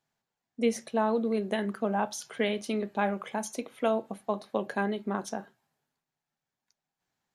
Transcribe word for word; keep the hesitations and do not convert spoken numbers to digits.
This cloud will then collapse, creating a pyroclastic flow of hot volcanic matter.